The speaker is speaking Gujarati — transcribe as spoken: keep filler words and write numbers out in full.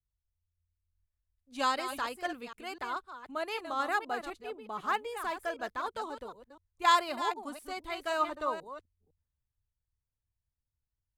જ્યારે સાયકલ વિક્રેતા મને મારા બજેટની બહારની સાયકલ બતાવતો હતો ત્યારે હું ગુસ્સે થઈ ગયો હતો.